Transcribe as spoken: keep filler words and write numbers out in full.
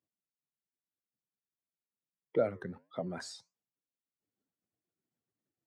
Claro que no, jamás.